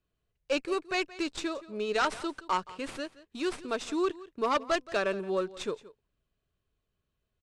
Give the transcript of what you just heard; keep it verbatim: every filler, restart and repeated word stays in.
ایکوپیٹ تہِ چھُ میراثُک اکھ حصہٕ یُس مشہوٗر محبت کرن وول چھُ۔